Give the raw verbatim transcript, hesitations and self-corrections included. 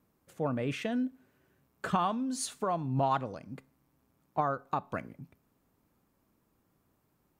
formation comes from modeling our upbringing.